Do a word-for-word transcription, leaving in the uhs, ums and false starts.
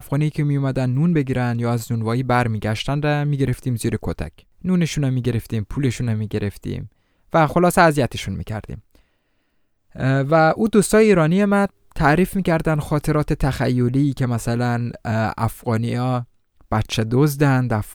افغانی که می اومدن نون بگیرن یا از نونوایی برمیگشتن را میگرفتیم زیر کتک. نونشون رو میگرفتیم، پولشون رو میگرفتیم و خلاصه اذیتشون میکردیم. و او دوستای ایرانی من تعریف میکردن خاطرات تخیلی که مثلا افغانی‌ها بچه دزدند،